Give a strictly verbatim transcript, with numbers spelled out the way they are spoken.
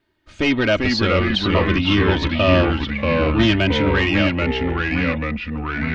favorite episodes favorite episodes over the years, over the years of, of Reinvention Radio. Reinvention Radio. Reinvention Radio.